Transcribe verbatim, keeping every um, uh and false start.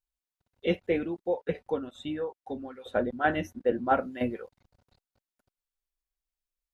Este grupo es conocido como los alemanes del Mar Negro.